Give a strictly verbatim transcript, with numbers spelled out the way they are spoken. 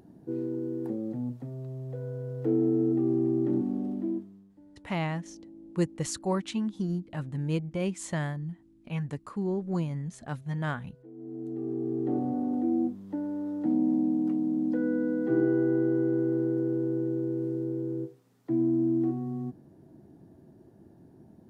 Past, with the scorching heat of the midday sun and the cool winds of the night.